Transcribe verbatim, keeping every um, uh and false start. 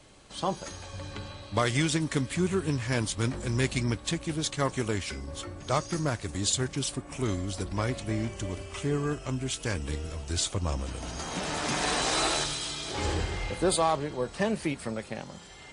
something. By using computer enhancement and making meticulous calculations, Doctor Maccabee searches for clues that might lead to a clearer understanding of this phenomenon. If this object were ten feet from the camera,